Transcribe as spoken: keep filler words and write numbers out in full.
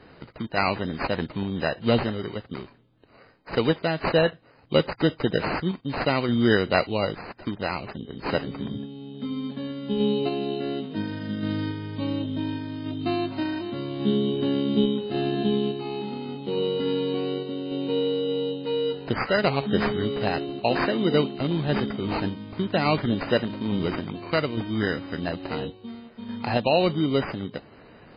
two thousand seventeen that resonated with me. So with that said, let's get to the sweet and sour year that was two thousand seventeen. To start off this recap, I'll say without any hesitation, two thousand seventeen was an incredible year for Nedtime. I have all of you listening to